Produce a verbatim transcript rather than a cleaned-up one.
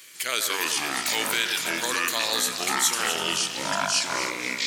Because of COVID and the protocols and concerns.